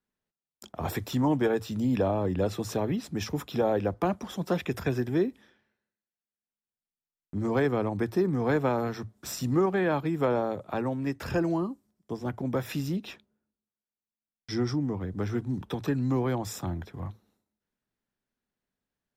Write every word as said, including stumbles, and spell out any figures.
Alors effectivement, Berrettini, il a, il a son service, mais je trouve qu'il a, il a pas un pourcentage qui est très élevé. Murray va l'embêter. Murray va, je, si Murray arrive à, à l'emmener très loin dans un combat physique, je joue Murray. Bah, je vais tenter le Murray en cinq, tu vois.